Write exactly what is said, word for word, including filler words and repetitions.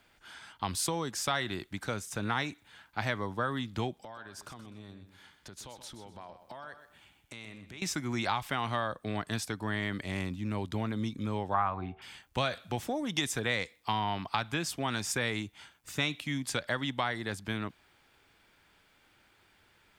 I'm so excited because tonight I have a very dope artist coming in to talk to about art. And basically, I found her on Instagram and, you know, doing the Meek Mill rally. But before we get to that, um, I just want to say thank you to everybody that's been